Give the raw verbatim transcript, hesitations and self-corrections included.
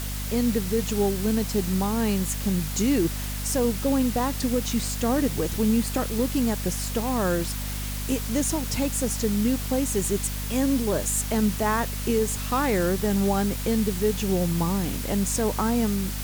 individual limited minds can do. So going back to what you started with, when you start looking at the stars, it, this all takes us to new places. It's endless, and that is higher than one individual mind. And so I am